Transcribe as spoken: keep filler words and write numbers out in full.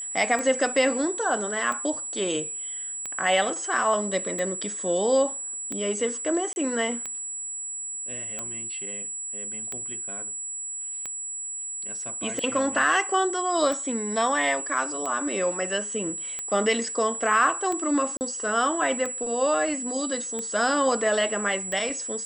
Aí acaba que você fica perguntando, né? Ah, por quê? Aí elas falam, dependendo do que for. E aí você fica meio assim, né? É, realmente, é, é bem complicado. Essa E parte sem contar realmente. quando, assim, não é o caso lá meu, mas assim, quando eles contratam para uma função, aí depois muda de função ou delega mais dez funções.